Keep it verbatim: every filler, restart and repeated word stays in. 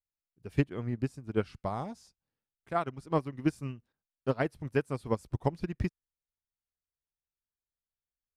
Da fehlt irgendwie ein bisschen so der Spaß. Klar, du musst immer so einen gewissen Reizpunkt setzen, dass du was bekommst für die P C.